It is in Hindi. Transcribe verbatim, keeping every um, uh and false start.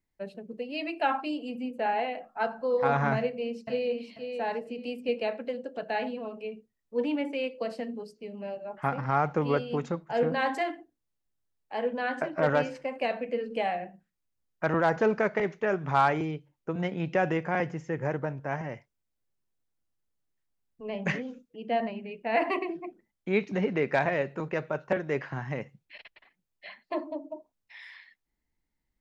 प्रश्न पूछते, ये भी काफी इजी सा है। आपको हाँ हाँ। हमारे देश के सारे सिटीज के कैपिटल तो पता ही होंगे। उन्हीं में से एक क्वेश्चन पूछती हूँ मैं हाँ आपसे हाँ, तो बस कि पूछो पूछो। अरुणाचल अ- अरुणाचल अरुणाचल प्रदेश का कैपिटल क्या है? अरुणाचल का कैपिटल भाई, तुमने ईटा देखा है जिससे घर बनता है? नहीं, ईटा नहीं देखा है। ईंट नहीं देखा है तो क्या पत्थर देखा है?